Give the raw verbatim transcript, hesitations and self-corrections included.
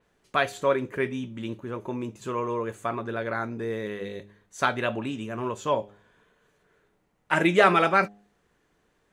Poi storie incredibili in cui sono convinti solo loro che fanno della grande satira politica, non lo so. Arriviamo alla parte